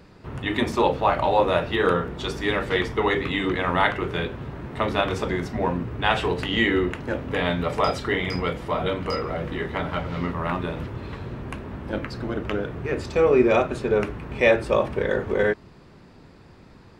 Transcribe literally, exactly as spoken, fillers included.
You can still apply all of that here, just the interface, the way that you interact with it, comes down to something that's more natural to you yep. than a flat screen with flat input, right? That you're kind of having to move around in. Yep, that's a good way to put it. Yeah, it's totally the opposite of C A D software, where